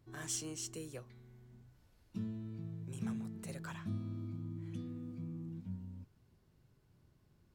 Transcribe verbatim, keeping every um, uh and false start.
安心していいよ。見守ってるから。